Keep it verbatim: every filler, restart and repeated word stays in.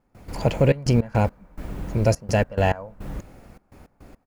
ขอโทษด้วยจริงๆนะครับผมตัดสินใจไปแล้ว